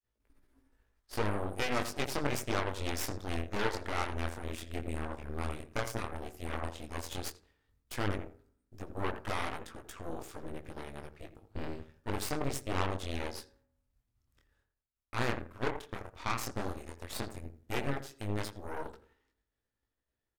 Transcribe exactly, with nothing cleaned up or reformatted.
So, you know, if, if somebody's theology is simply, there's a God and therefore you should give me all of your money, that's not really theology. That's just turning the word God into a tool for manipulating other people. Mm-hmm. But if somebody's theology is, I am gripped by the possibility that there's something bigger in this world